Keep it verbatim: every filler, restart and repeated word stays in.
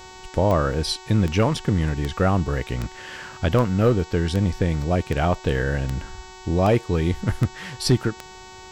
far as in the Jones community is groundbreaking. I don't know that there's anything like it out there, and likely secret